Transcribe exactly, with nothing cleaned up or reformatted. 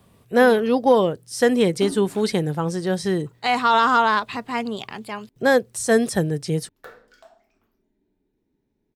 那如果身体的接触肤浅的方式就是哎、欸，好啦好啦，拍拍你啊这样子。那深层的接触